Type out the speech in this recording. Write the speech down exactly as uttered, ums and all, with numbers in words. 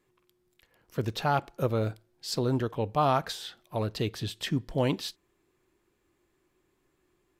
For the top of a cylindrical box, all it takes is two points